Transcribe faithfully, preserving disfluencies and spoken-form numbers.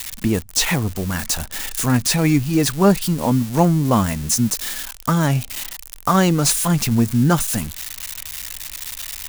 be a terrible matter, for I tell you he is working on wrong lines, and I, I must fight him with nothing.